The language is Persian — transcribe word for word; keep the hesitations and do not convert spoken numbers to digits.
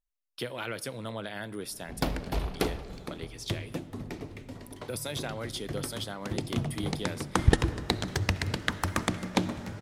که البته اونا مال اندرو استنتون دیگه، مال یکی از جدیده. داستانش در مورد چیه؟ داستانش در مورد که توی یکی از